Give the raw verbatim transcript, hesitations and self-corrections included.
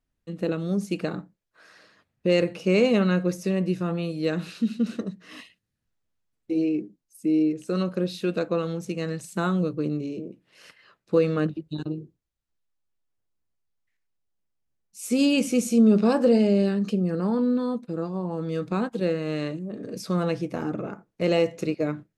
la musica perché è una questione di famiglia. Sì, sì, sono cresciuta con la musica nel sangue, quindi puoi immaginare. Sì, sì, sì, mio padre e anche mio nonno, però mio padre eh, suona la chitarra elettrica.